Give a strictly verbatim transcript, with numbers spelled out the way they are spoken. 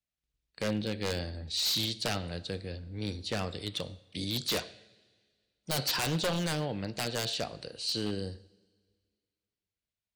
跟这个西藏的这个密教的一种比较。那禅宗呢，我们大家晓得是